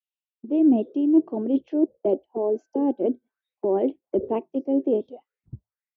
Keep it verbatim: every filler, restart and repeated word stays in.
They met in a comedy troupe that Hall started called The Practical Theatre.